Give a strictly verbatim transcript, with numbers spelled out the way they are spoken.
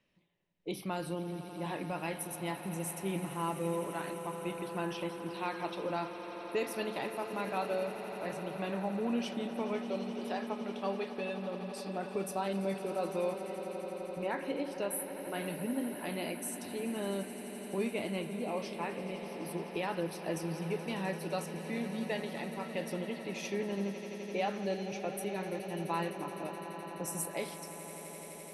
ich mal so ein ja, überreiztes Nervensystem habe oder einfach wirklich mal einen schlechten Tag hatte oder selbst wenn ich einfach mal gerade, weiß ich nicht, meine Hormone spielen verrückt und ich einfach nur traurig bin und mal kurz weinen möchte oder so, merke ich, dass meine Hündin eine extreme ruhige Energie ausstrahlt und mich so erdet. Also sie gibt mir halt so das Gefühl, wie wenn ich einfach jetzt so einen richtig schönen, erdenden Spaziergang durch den Wald mache. Das ist echt